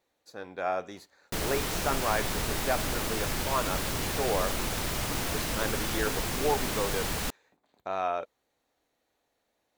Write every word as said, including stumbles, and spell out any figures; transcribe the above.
And uh, these late sunrises are definitely upon us for sure this time of the year before we go to uh,